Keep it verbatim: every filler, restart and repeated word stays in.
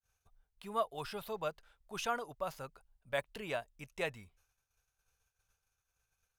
किंवा ओशोसोबत कुषाण उपासक, बॅक्टेरिया इत्यादी.